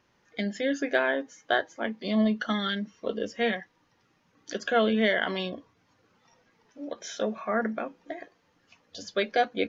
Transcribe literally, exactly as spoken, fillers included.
And seriously, guys, that's like the only con for this hair. It's curly hair. I mean, what's so hard about that? Just wake up. You